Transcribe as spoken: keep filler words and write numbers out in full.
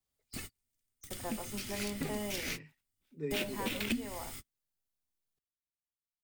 Se trata simplemente de, de dejarnos llevar.